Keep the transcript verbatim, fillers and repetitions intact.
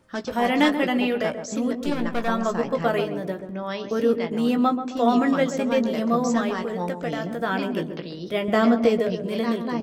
ഭരണഘടനയുടെ നൂറ്റി ഒൻപതാം വകുപ്പ് പറയുന്നത് ഒരു നിയമം കോമൺവെൽത്തിന്റെ നിയമവുമായി പൊരുത്തപ്പെടാത്തതാണെങ്കിൽ രണ്ടാമത്തേത് നിലനിൽക്കും.